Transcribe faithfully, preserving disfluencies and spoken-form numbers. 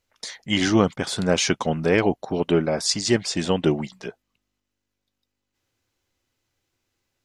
Il joue un personnage secondaire au cours de la sixième saison de Weeds.